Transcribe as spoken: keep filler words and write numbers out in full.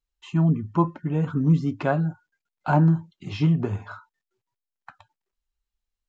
Du populaire musical Anne et Gilbert.